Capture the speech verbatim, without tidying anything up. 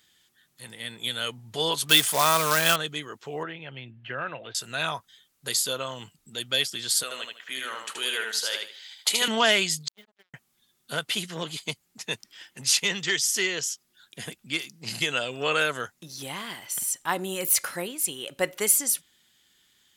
And and, you know, bullets be flying around, they be reporting. I mean, journalists, and now they sit on they basically just sit on the computer on Twitter and say, ten ways gender, uh, people get gender cis, get, you know, whatever. Yes. I mean, it's crazy. But this is